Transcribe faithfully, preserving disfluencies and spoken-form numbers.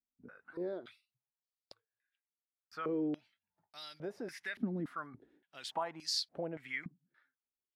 But, yeah. So uh, this is definitely from uh, Spidey's point of view.